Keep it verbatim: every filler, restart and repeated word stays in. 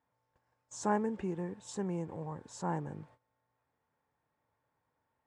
Simon Peter, Simeon or Simon.